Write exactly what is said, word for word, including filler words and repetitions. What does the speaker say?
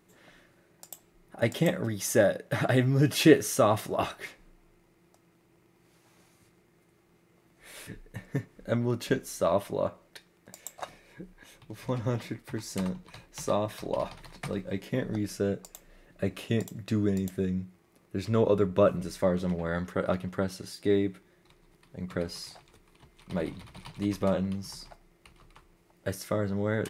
I can't reset. I'm legit soft locked. I'm legit soft locked. one hundred percent soft locked. Like, I can't reset. I can't do anything. There's no other buttons as far as I'm aware. I'm pre I can press escape. I can press my these buttons. As far as I'm aware,